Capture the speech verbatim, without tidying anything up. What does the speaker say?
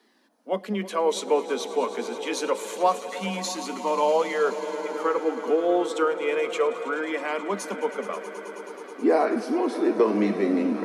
What can you tell us about this book? Is it is it a fluff piece? Is it about all your incredible goals during the N H L career you had? What's the book about? Yeah, it's mostly about me being